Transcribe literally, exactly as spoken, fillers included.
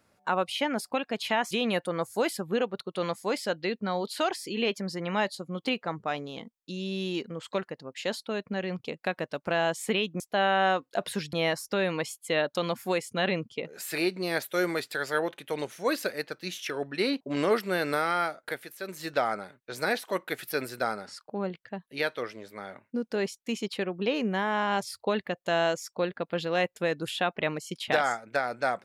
А вообще, насколько часто ведение Tone of Voice, выработку Tone of Voice отдают на аутсорс или этим занимаются внутри компании? И ну сколько это вообще стоит на рынке? Как это? Про среднее обсуждение стоимости Tone of Voice на рынке? Средняя стоимость разработки Tone of Voice это тысяча рублей, умноженная на коэффициент Зидана. Знаешь, сколько коэффициент Зидана? Сколько? Я тоже не знаю. Ну, то есть тысяча рублей на сколько-то, сколько пожелает твоя душа прямо сейчас. Да, да, да.